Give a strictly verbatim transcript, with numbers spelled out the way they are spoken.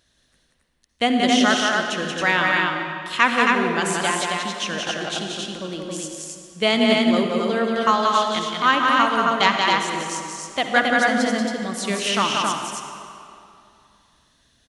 Then the sharp-featured, brown, cavalry mustache teacher of the chief of police. Then the globular, polished, and high-powered back business that represented Monsieur Chance.